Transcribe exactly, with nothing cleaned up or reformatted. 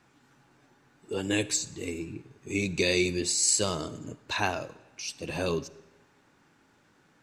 The next day he gave his son a pouch that held